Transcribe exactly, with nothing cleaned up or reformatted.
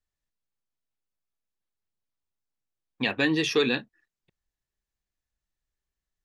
Ya bence şöyle.